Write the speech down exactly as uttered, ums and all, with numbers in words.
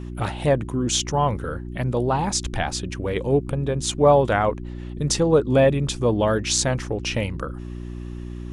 Ahead grew stronger, and the last passageway opened and swelled out until it led into the large central chamber.